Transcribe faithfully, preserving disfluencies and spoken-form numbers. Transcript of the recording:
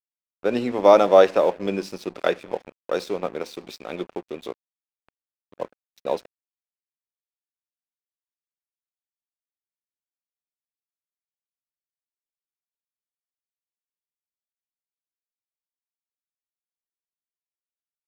Wenn ich irgendwo war, dann war ich da auch mindestens so drei, vier Wochen, weißt du, und habe mir das so ein bisschen angeguckt und so. Ja, ein bisschen aus.